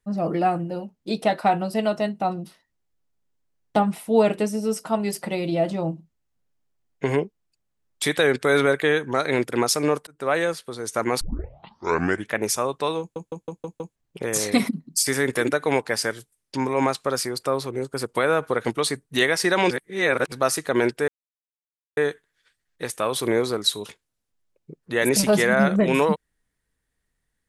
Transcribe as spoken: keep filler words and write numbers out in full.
Estamos hablando y que acá no se noten tan, tan fuertes esos cambios, creería yo. Ujú. Sí, también puedes ver que ma- entre más al norte te vayas, pues está más americanizado todo. Eh, sí se intenta como que hacer lo más parecido a Estados Unidos que se pueda. Por ejemplo, si llegas a ir a Monterrey, es básicamente Estados Unidos del Sur. Ya ni Estados Unidos siquiera del Sur. uno,